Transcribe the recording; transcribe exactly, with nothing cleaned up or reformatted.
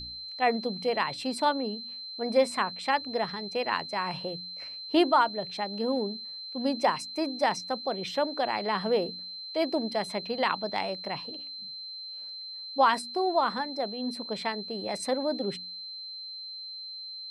कारण तुमचे राशी स्वामी म्हणजे साक्षात ग्रहांचे राजा आहेत. ही बाब लक्षात घेऊन तुम्ही जास्तीत जास्त परिश्रम करायला हवे, ते तुमच्यासाठी लाभदायक राहील. वास्तू, वाहन, जमीन, सुखशांती या सर्व दृष्टी